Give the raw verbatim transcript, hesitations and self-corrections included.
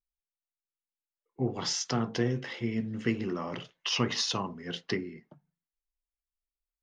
O wastadydd hen faelor troesom i'r de.